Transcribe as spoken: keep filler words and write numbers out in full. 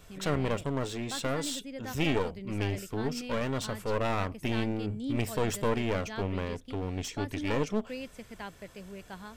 ξαναμοιραστώ μαζί σας δύο μύθους. Ο ένας αφορά την μυθοϊστορία, ας πούμε, του νησιού της Λέσβου